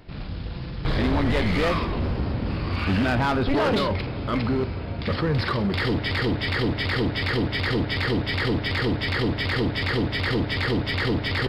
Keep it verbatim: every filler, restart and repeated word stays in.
Anyone get bit? Isn't that how this works? No, I'm good. My friends call me Coach, Coach, Coach, Coach, Coach, Coach, Coach, Coach, Coach, Coach, Coach, Coach, Coach, Coach, Coach, Coach.